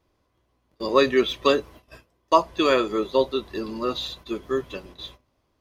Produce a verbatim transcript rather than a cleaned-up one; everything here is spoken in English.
The later split thought to have resulted in less divergence.